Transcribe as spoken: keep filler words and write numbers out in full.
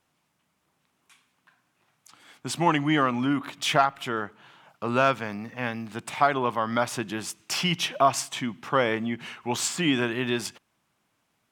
This morning we are in Luke chapter eleven, and the title of our message is Teach Us to Pray. And you will see that it is